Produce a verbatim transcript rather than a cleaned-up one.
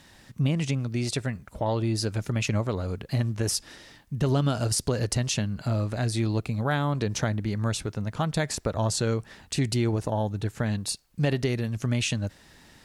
managing these different qualities of information overload and this dilemma of split attention of as you're looking around and trying to be immersed within the context, but also to deal with all the different metadata and information that